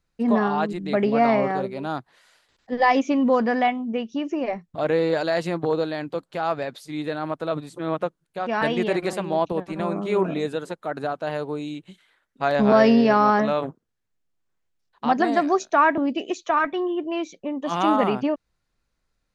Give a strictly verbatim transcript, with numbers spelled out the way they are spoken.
ये इसको ना, आज ही देखूंगा बढ़िया है डाउनलोड यार करके वो। ना। लाइस इन बॉर्डरलैंड देखी भी है? अरे एलआईसी में बोडोलैंड तो क्या वेब सीरीज है ना, मतलब जिसमें मतलब क्या क्या गंदी ही है तरीके से भाई मौत होती है अच्छा। ना उनकी, और लेजर से कट जाता है कोई। हाय वही हाय यार। मतलब। आपने। मतलब जब वो स्टार्ट हुई थी, स्टार्टिंग ही इतनी इंटरेस्टिंग करी हाँ। थी।